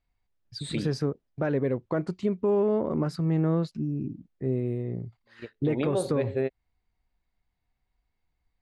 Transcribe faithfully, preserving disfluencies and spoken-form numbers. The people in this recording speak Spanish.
Es un Sí. proceso, vale, pero ¿cuánto tiempo más o menos l- eh, Y le estuvimos costó? desde,